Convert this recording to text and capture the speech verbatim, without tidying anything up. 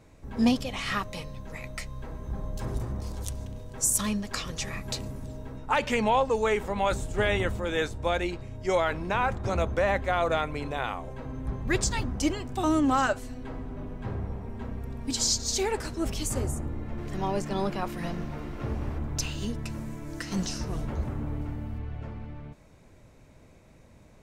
Make it happen, Rick. Sign the contract. I came all the way from Australia for this, buddy. You are not gonna back out on me now. Rich and I didn't fall in love. We just shared a couple of kisses. I'm always gonna look out for him. Take control.